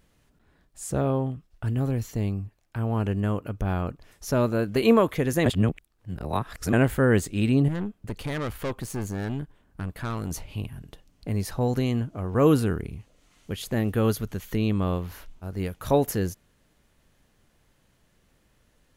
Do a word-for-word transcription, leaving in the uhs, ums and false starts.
So another thing I want to note about, so the, the emo kid, his name is Nope. Jennifer is eating him. The camera focuses in on Colin's hand, and he's holding a rosary, which then goes with the theme of uh, the occultism.